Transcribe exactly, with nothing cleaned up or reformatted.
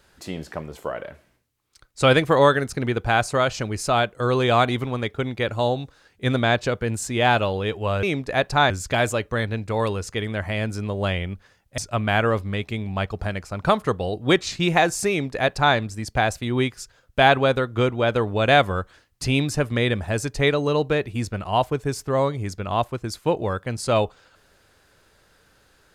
teams come this Friday. So I think for Oregon, it's going to be the pass rush, and we saw it early on, even when they couldn't get home in the matchup in Seattle. It was seemed at times guys like Brandon Dorlus getting their hands in the lane. It's a matter of making Michael Penix uncomfortable, which he has seemed at times these past few weeks. Bad weather, good weather, whatever. Teams have made him hesitate a little bit. He's been off with his throwing. He's been off with his footwork. And so